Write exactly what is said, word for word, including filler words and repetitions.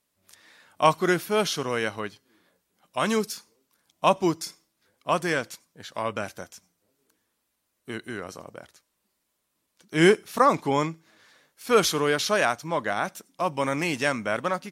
Akkor ő felsorolja, hogy anyut, aput, Adélt és Albertet. Ő, ő az Albert. Ő frankon felsorolja saját magát abban a négy emberben, akik